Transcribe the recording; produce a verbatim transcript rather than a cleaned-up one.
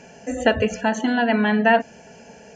satisfacen la demanda